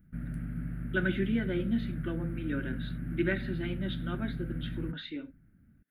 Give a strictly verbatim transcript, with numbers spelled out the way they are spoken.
La majoria d'eines inclouen millores, diverses eines noves de transformació.